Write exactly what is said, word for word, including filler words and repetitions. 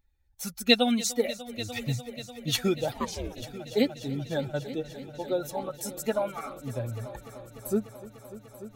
つっつけ丼にしてって言うだえってみんなになって、僕はそんなつっつけ丼なみたいな。つ